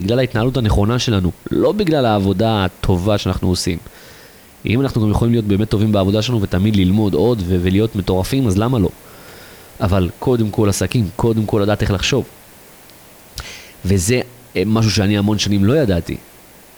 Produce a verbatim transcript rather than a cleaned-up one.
בגלל ההתנהלות הנכונה שלנו, לא בגלל העבודה הטובה שאנחנו עושים. אם אנחנו גם יכולים להיות באמת טובים בעבודה שלנו ותמיד ללמוד עוד ו- ולהיות מטורפים, אז למה לא? אבל קודם כל עסקים, קודם כל לדעת איך לחשוב. וזה משהו שאני המון שנים לא ידעתי.